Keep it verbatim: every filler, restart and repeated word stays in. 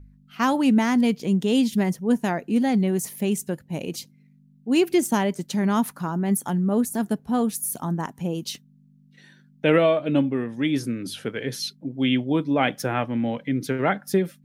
how we manage engagement with our Yle News Facebook page. We've decided to turn off comments on most of the posts on that page. There are a number of reasons for this. We would like to have a more interactive